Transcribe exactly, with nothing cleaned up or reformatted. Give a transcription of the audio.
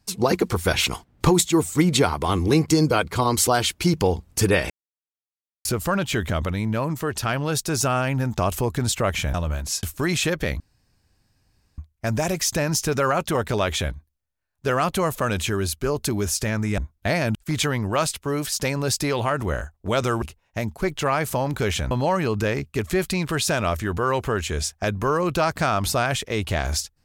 like a professional. Post your free job on linkedin dot com slash people today. It's a furniture company known for timeless design and thoughtful construction elements. Free shipping. And that extends to their outdoor collection. Their outdoor furniture is built to withstand the and featuring rust-proof stainless steel hardware, weather, and quick-dry foam cushion. Memorial Day, get fifteen percent off your Burrow purchase at burrow dot com slash acast.